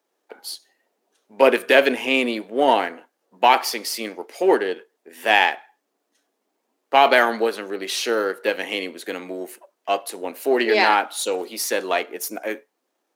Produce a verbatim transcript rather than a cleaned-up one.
But if Devin Haney won, Boxing Scene reported that Bob Arum wasn't really sure if Devin Haney was going to move up to one forty or yeah. not. So he said, like, it's not,